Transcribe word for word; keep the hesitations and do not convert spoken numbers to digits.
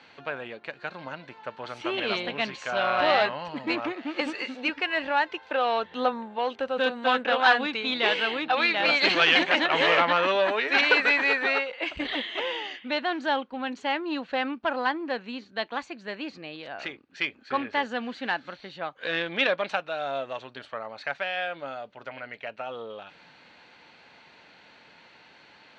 Perquè deia, que, que romàntic te posen sí, també la música. Eh? No, és, diu que no és romàntic, però l'envolta tot, tot un món tot, romàntic. Avui pilles, avui pilles. Avui pilles. Estic veient que està un programador avui. Sí, sí, sí, sí. Bé, doncs el comencem i ho fem parlant de, dis, de clàssics de Disney. Sí, sí. sí Com sí, t'has sí. emocionat per fer això? Eh, mira, he pensat de, dels últims programes que fem, eh, portem una miqueta el...